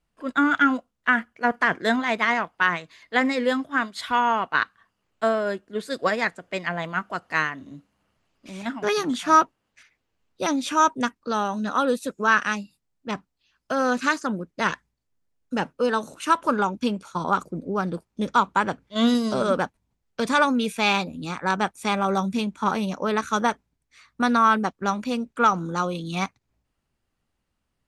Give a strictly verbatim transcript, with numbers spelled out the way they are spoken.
คุณอ้อเอาอ่ะเราตัดเรื่องรายได้ออกไปแล้วในเรื่องความชอบอ่ะเออรู้สึกว่าอยากจะเป็นอะไรมากกว่ากันในแง่ของก็ความชอบยังชอบยังชอบนักร้องเนอะอ้อรู้สึกว่าไอแบบเออถ้าสมมติอะแบบเออเราชอบคนร้องเพลงเพราะอะคุณอ้วนนึกนึกออกปะแบบอืมเออแบบเออถ้าเรามีแฟนอย่างเงี้ยแล้วแบบแฟนเราร้องเพลงเพราะอย่างเงี้ยโอ้ยแล้วเขาแบบมานอนแบบร้องเพลงกล่อมเราอย่างเงี้ย